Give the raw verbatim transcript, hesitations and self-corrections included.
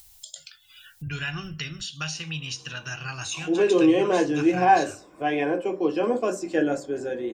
Durant un temps va ser ministre de Relacions Exteriors. خوبه دنیای مجازی هست وگرنه تو کجا می‌خواستی کلاس بذاری؟